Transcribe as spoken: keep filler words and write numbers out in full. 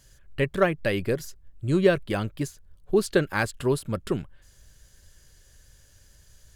Detroit tigers, New York Yankees, Houston Astro's மற்றும்